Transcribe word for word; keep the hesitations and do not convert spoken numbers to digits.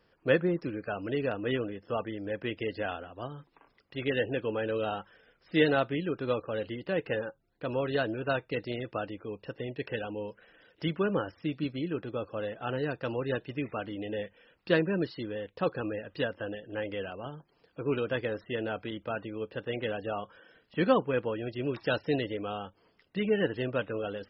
မဲပေးသူတွေကမနေ့ကမဲရုံတွေသွားပြီးမဲပေးခဲ့ကြရတာပါ။ပြီးခဲ့တဲ့နှစ်ကုန်ပိုင်းတုန်းက C N R P လို့တကောက်ခေါ်တဲ့ဒီအတိုက်ခံကမ္ဘောဒီးယားမျိုးသားကယ်တင်ရေးပါတီကိုဖျက်သိမ်းပစ်ခဲ့တာမို့ဒီပွဲမှာ C P P လို့တကောက်ခေါ်တဲ့အာဏာရကမ္ဘောဒီးယားပြည်သူ့ပါတီအနေနဲ့ပြိုင်ဘက်မရှိဘဲထောက်ခံမဲအပြတ်အသတ်နဲ့နိုင်ခဲ့တာပါ။အခုလိုအတိုက်ခံ C N R P ပါတီကိုဖျက်သိမ်းခဲ့တာကြောင့်ရွေးကောက်ပွဲပေါ်ယုံကြည်မှုကျဆင်းနေချိန်မှာပြီးခဲ့တဲ့သတင်းပတ်တုန်းကလည်း